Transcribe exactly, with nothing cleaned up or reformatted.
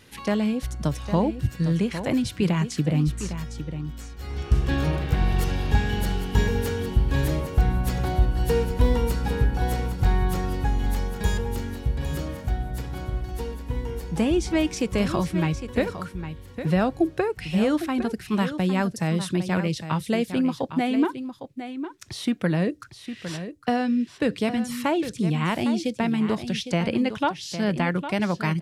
vertellen heeft dat hoop, licht en inspiratie brengt. Deze week zit tegenover mij Puk. Welkom Puk. Heel fijn dat ik vandaag bij jou thuis met jou deze aflevering mag opnemen. Superleuk. Superleuk. Um, Puk, jij bent vijftien jaar en je zit bij mijn dochter Sterre in de klas. Uh, daardoor kennen we elkaar